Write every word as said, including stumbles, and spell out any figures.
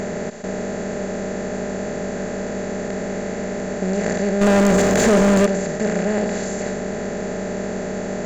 Ни хрена ни в чем не разбираешься.